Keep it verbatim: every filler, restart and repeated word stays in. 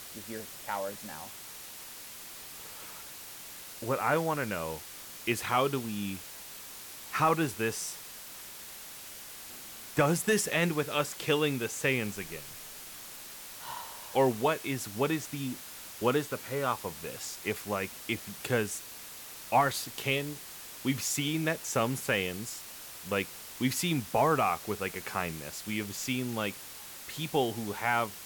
with your powers now. What I want to know is how do we, how does this, does this end with us killing the Saiyans again? Or what is, what is the, what is the payoff of this? If like, if, because our, can, we've seen that some Saiyans, like, we've seen Bardock with like a kindness. We have seen like people who have